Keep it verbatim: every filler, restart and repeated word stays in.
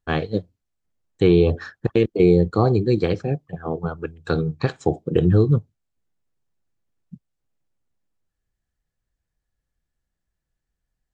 phải thôi. Thì theo em thì có những cái giải pháp nào mà mình cần khắc phục và định hướng không?